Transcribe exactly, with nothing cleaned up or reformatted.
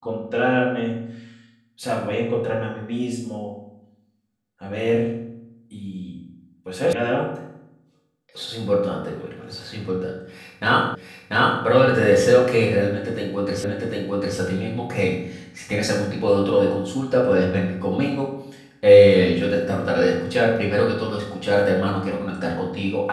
encontrarme, o sea, voy a encontrarme a mí mismo, a ver, y pues eso, adelante. Eso es importante, Wilmer, eso es importante. Nada, nada, brother, te deseo que realmente te encuentres, realmente te encuentres a ti mismo, que si tienes algún tipo de otro de consulta, puedes venir conmigo. Eh, yo te trataré de escuchar. Primero que todo, escucharte, hermano, quiero conectar contigo.